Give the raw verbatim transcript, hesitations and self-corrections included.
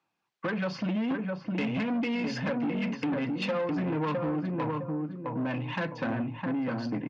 Previously, Previously, the Handys had lived in the Chelsea neighborhood of Manhattan, New York City.